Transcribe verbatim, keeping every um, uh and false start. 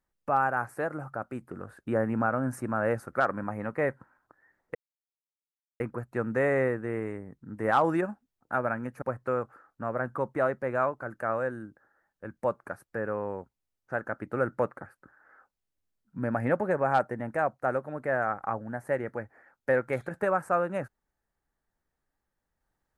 para hacer los capítulos y animaron encima de eso. Claro, me imagino que en cuestión de, de, de audio habrán hecho puesto, no habrán copiado y pegado, calcado el, el podcast, pero, o sea, el capítulo del podcast. Me imagino porque vas a, tenían que adaptarlo como que a, a una serie, pues. Pero que esto esté basado en eso.